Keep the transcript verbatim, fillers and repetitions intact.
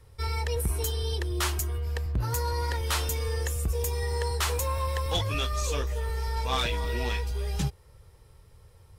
Open up the circle, volume one.